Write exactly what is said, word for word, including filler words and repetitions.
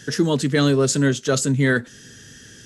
True Multifamily listeners, Justin here.